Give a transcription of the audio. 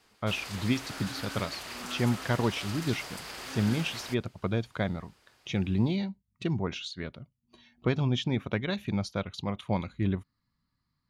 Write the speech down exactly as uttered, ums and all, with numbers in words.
аж в двести пятьдесят раз. Чем короче выдержка, тем меньше света попадает в камеру. Чем длиннее, тем больше света. Поэтому ночные фотографии на старых смартфонах или